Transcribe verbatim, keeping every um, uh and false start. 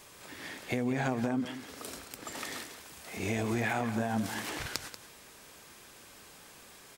Here we have them. Here we have them.